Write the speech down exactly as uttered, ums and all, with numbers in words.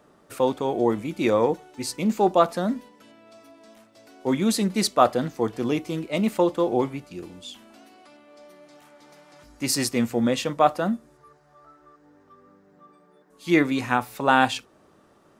photo or video with info button, or using this button for deleting any photo or videos. This is the information button. Here we have flash